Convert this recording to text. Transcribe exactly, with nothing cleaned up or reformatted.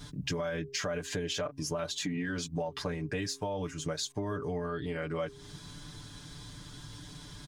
Do I try to finish out these last two years while playing baseball, which was my sport, or, you know, do I